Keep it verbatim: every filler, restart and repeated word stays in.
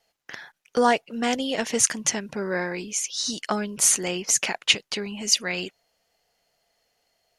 Like many of his contemporaries, he owned slaves captured during his reign.